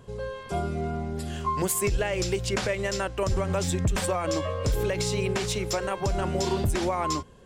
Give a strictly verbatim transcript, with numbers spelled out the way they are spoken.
Musilayi lichipenya na tondwa nga zwithu zwanu. Reflection ichibva na vona murunzi wanu.